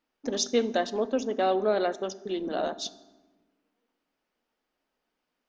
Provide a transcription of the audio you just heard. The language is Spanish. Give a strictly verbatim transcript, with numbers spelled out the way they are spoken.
trescientas motos de cada una de las dos cilindradas.